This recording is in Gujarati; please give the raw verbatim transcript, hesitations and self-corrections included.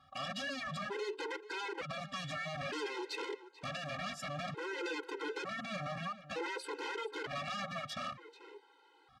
આજે યુદ્ધની ચમત્કાર બદલતી જોવા મળી રહી છે અને નવા સંદર્ભો અને અર્થઘટનોને અનુરૂપ તેમાં સુધારો કરવામાં આવ્યો છે.